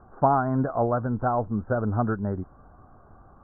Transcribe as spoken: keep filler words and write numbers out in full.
Find eleven thousand seven hundred eighty.